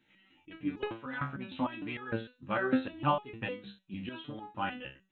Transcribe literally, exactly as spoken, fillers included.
If you look for African swine virus, virus in healthy pigs, you just won't find it.